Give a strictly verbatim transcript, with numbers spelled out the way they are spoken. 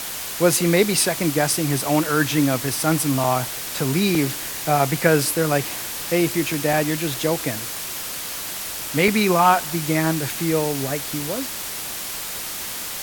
was he maybe second-guessing his own urging of his sons-in-law to leave uh, because they're like, hey, future dad, you're just joking. Maybe Lot began to feel like he was